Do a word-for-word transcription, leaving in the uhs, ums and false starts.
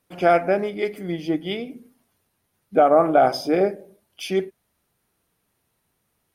کردن یک ویژگی در آن لحظه چیپ